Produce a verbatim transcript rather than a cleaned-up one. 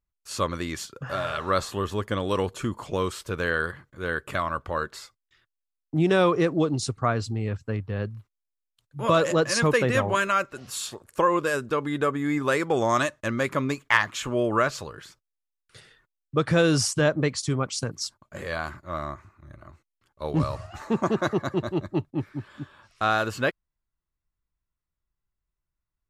some of these uh, wrestlers looking a little too close to their their counterparts. You know, it wouldn't surprise me if they did. Well, but and, let's and hope if they, they did, don't. Why not throw the W W E label on it and make them the actual wrestlers? Because that makes too much sense. Yeah, uh, you know. Oh well. uh, this next.